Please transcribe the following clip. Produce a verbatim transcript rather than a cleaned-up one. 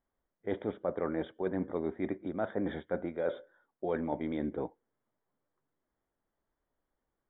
Estos patrones pueden producir imágenes estáticas o en movimiento.